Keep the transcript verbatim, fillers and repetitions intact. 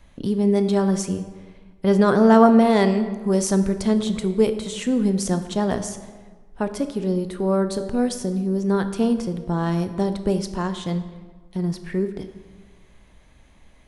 Even then jealousy. It does not allow a man who has some pretension to wit to shew himself jealous, particularly towards a person who is not tainted by that base passion, and has proved it.